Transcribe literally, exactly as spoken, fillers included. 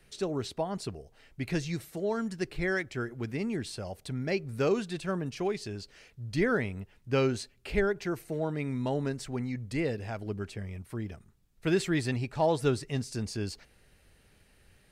still responsible because you formed the character within yourself to make those determined choices during those character-forming moments when you did have libertarian freedom. For this reason, he calls those instances